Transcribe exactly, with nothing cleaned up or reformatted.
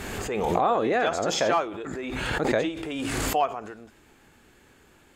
thing on. Oh yeah, just to okay. show that the, okay. the G P five hundred